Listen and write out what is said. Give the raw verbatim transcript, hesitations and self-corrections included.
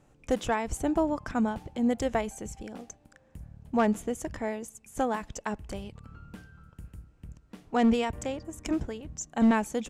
The drive symbol will come up in the Devices field. Once this occurs, select Update. When the update is complete, a message